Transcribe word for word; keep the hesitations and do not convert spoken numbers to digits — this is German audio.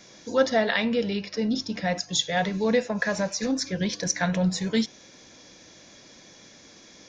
Die zu Urteil eingelegte Nichtigkeitsbeschwerde wurde vom Kassationsgericht des Kantons Zürich